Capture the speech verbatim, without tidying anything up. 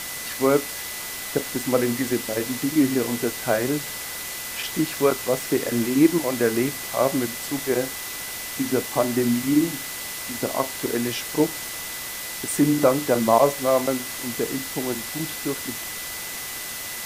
Stichwort, ich habe das mal in diese beiden Dinge hier unterteilt. Stichwort, was wir erleben und erlebt haben im Zuge dieser Pandemie, dieser aktuelle Spruch. Es sind dank der Maßnahmen und der Impfungen gut durch die